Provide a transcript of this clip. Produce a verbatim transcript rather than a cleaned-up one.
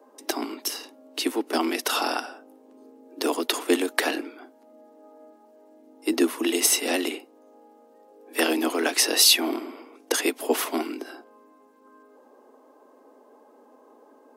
détente qui vous permettra de retrouver le calme et de vous laisser aller vers une relaxation très profonde.